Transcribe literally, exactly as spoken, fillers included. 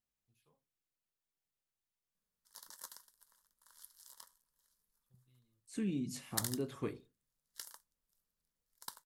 你说，兄弟，最长的腿，